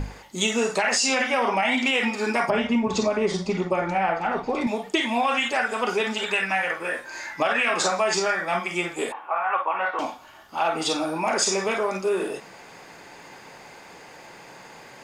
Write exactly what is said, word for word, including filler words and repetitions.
இது கடைசி வரைக்கும் அவர் மைண்ட்லேயே இருந்துட்டு இருந்தால் பைத்தியம் முடிச்ச மாதிரியே சுற்றிட்டு இருப்பாருங்க. அதனால் போய் முட்டி மோதிட்டு அதுக்கப்புறம் தெரிஞ்சுக்கிட்டு என்னங்கிறது மறுபடியும் அவர் சம்பாதிச்சுதான் நம்பிக்கை இருக்குது. அதனால் பண்ணட்டும் அப்படின்னு சொன்னாங்க. இது மாதிரி சில பேர் வந்து